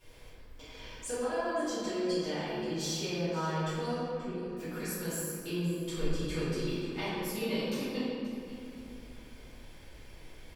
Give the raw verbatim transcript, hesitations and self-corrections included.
So what I wanted to do today is share my twelve rule for Christmas in twenty twenty, and it's unique.